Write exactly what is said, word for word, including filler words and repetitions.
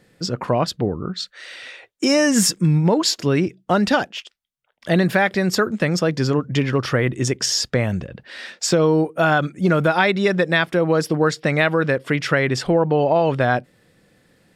across borders is mostly untouched. And in fact, in certain things like digital, digital trade is expanded. So, um, you know, the idea that NAFTA was the worst thing ever, that free trade is horrible, all of that,